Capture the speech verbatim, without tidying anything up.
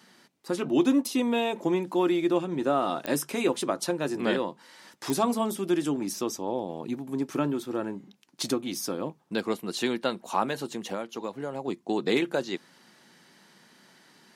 사실 모든 팀의 고민거리이기도 합니다. 에스케이 역시 마찬가지인데요. 네. 부상 선수들이 조금 있어서 이 부분이 불안 요소라는 지적이 있어요. 네, 그렇습니다. 지금 일단 괌에서 지금 재활조가 훈련을 하고 있고 내일까지